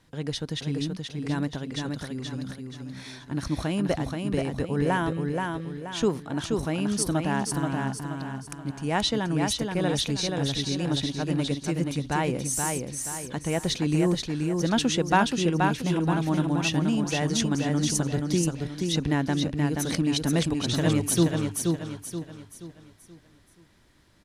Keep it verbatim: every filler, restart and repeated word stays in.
רגשות השליליים, גם את הרגשות החיוביים. אנחנו חיים בעולם, שוב, אנחנו חיים, זאת אומרת, הנטייה שלנו להסתכל על השלילים, מה שנקרא ב-negativity bias, הטיית השליליות, זה משהו שבא כאילו מלפני המון המון המון שנים, זה היה איזשהו מנגנון הישרדותי, שבני אדם צריכים להשתמש בו כאשר הם יצאו.